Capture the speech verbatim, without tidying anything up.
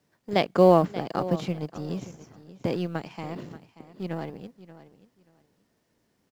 let go of like opportunities that you might have. You know what I mean?